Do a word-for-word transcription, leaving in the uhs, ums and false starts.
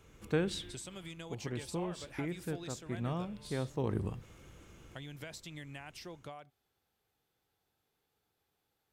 Αυτές ο Χριστός ήρθε ταπεινά και αθόρυβα.